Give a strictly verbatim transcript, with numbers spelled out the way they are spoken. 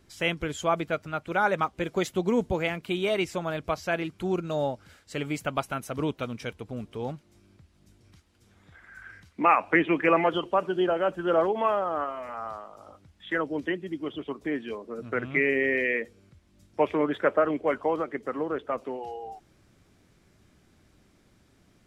sempre il suo habitat naturale, ma per questo gruppo che anche ieri, insomma, nel passare il turno se l'è vista abbastanza brutta ad un certo punto? Ma penso che la maggior parte dei ragazzi della Roma siano contenti di questo sorteggio, uh-huh. perché possono riscattare un qualcosa che per loro è stato